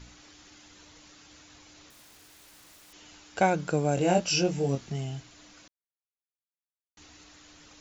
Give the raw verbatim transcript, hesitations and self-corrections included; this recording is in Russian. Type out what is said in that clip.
как говорят животные.